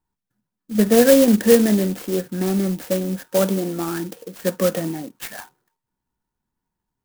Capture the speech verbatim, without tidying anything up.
The very impermanency of men and things, body and mind, is the Buddha nature.